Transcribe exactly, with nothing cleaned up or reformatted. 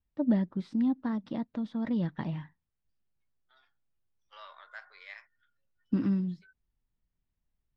Itu bagusnya pagi atau sore ya, Kak ya? Hmm, kalau menurut aku ya, Mm-mm.